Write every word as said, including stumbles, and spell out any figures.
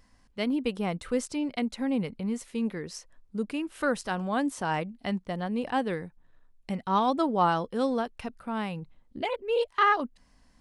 Then he began twisting and turning it in his fingers, looking first on one side and then on the other. And all the while ill luck kept crying, "Let me out!"